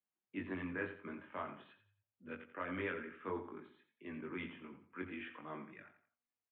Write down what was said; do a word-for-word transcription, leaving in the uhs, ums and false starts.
is an investment fund that primarily focus in the region of British Columbia.